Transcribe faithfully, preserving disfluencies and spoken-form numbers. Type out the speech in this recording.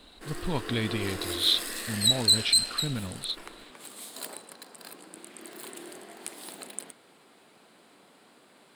The poor gladiators were more wretched criminals.